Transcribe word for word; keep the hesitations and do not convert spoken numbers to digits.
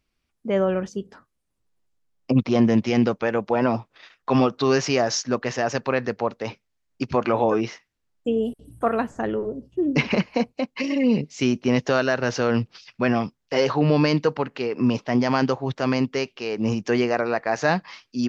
de dolorcito. Entiendo, entiendo, pero bueno, como tú decías, lo que se hace por el deporte y por los hobbies. Sí, por la salud. Sí, tienes toda la razón. Bueno, te dejo un momento porque me están llamando justamente que necesito llegar a la casa y